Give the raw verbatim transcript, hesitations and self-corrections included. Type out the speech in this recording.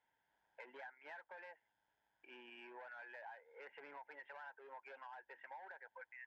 el día miércoles y bueno, el, ese mismo fin de semana tuvimos que irnos al T C Moura, que fue el fin de